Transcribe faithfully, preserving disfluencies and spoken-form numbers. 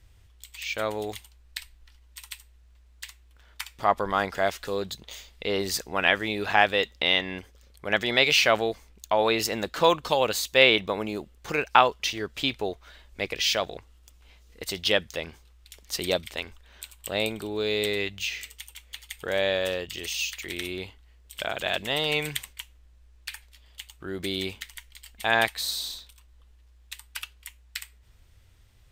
shovel. Proper Minecraft code is whenever you have it in, whenever you make a shovel, always in the code call it a spade, but when you put it out to your people, make it a shovel. It's a Jeb thing. It's a Yeb thing. Language registry dot add name Ruby X